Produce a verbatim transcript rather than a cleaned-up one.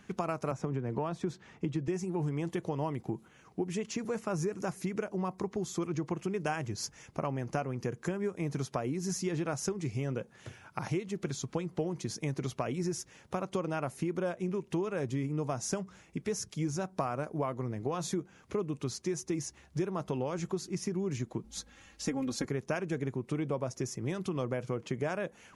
para a atração de negócios e de desenvolvimento econômico. O objetivo é fazer da fibra uma propulsora de oportunidades para aumentar o intercâmbio entre os países e a geração de renda. A rede pressupõe pontes entre os países para tornar a fibra indutora de inovação e pesquisa para o agronegócio, produtos têxteis, dermatológicos e cirúrgicos. Segundo o secretário de Agricultura e do Abastecimento, Norberto Ortigara,